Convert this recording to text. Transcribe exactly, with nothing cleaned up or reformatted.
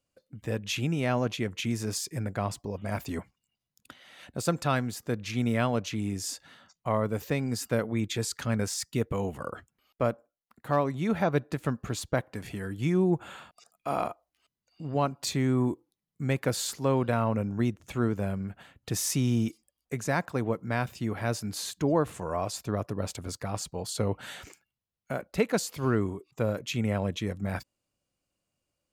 the genealogy of Jesus in the Gospel of Matthew. Now, sometimes the genealogies are the things that we just kind of skip over. But, Carl, you have a different perspective here. You uh, want to make us slow down and read through them to see exactly what Matthew has in store for us throughout the rest of his Gospel. So uh, take us through the genealogy of Matthew.